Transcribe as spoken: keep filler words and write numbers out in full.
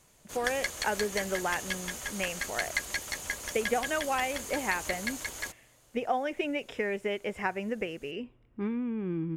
for it other than the Latin name for it. They don't know why it happens. The only thing that cures it is having the baby. Mm.